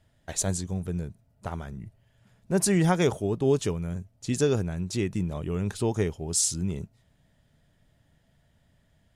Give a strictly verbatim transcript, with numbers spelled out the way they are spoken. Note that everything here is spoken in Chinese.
百三十公分的大鳗鱼。那至于它可以活多久呢？其实这个很难界定哦。有人说可以活十年，